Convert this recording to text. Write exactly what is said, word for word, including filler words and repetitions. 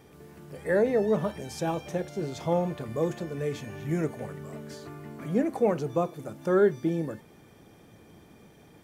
The area we're hunting in South Texas is home to most of the nation's unicorn bucks. A unicorn is a buck with a third beam or